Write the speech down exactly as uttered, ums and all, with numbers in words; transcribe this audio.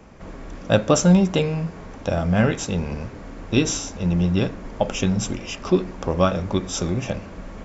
I personally think there are merits in these intermediate options which could provide A good solution